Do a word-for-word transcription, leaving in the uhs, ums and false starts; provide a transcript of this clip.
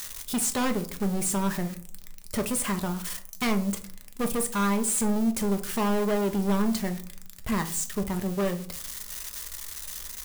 He started when he saw her, took his hat off, and, with his eyes seeming to look far away beyond her, passed without a word.